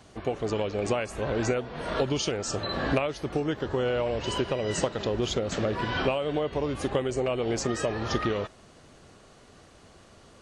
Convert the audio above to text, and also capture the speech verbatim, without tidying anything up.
Poklon za rođendan, zaista, oduševljen sam. Naročito publika koja je ono, čestitala me, svaka čast, oduševljen sam, majke. Naravno moje porodice koje me iznenadile, nisam ni sam očekivao.